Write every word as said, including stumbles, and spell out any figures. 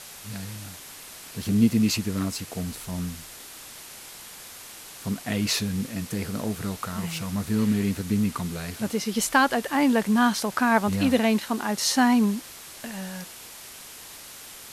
Ja, ja. Dat je niet in die situatie komt van, van eisen en tegenover elkaar nee. of zo, maar veel meer in verbinding kan blijven. Dat is het. Je staat uiteindelijk naast elkaar, want ja. iedereen vanuit zijn uh,